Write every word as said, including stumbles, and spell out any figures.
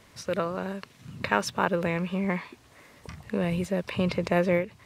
This little uh, cow spotted lamb here. Ooh, he's a painted desert.